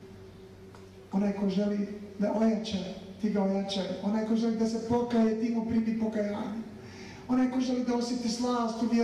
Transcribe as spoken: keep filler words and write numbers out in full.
Onaj ko želi da ojača, ti ga ojačaj. Onaj ko želi da se pokaje, ti mu primi pokajanje. Onaj ko želi da osjeti slast u vjeru,